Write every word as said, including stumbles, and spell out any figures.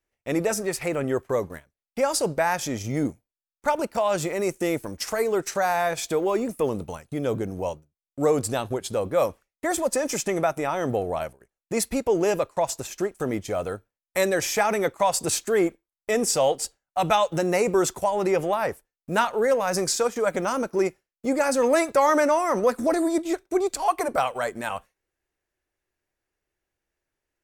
And he doesn't just hate on your program. He also bashes you. Probably calls you anything from trailer trash to, well, you can fill in the blank. You know good and well the roads down which they'll go. Here's what's interesting about the Iron Bowl rivalry. These people live across the street from each other, and they're shouting across the street insults about the neighbor's quality of life, not realizing socioeconomically, you guys are linked arm in arm. Like, what are you, what are you talking about right now?